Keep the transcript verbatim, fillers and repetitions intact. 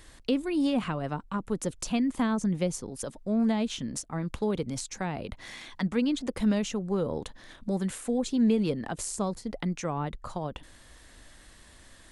Every year, however, upwards of ten thousand vessels of all nations are employed in this trade and bring into the commercial world more than forty million of salted and dried cod.